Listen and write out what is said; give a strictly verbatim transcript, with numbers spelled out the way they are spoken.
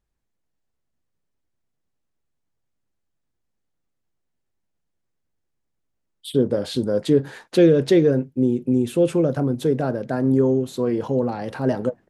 是的，是的，就这个这个你你说出了他们最大的担忧，所以后来他两个